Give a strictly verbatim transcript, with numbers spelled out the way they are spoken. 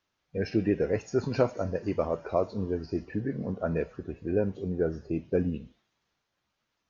Er studierte Rechtswissenschaft an der Eberhard-Karls-Universität Tübingen und an der Friedrich-Wilhelms-Universität Berlin.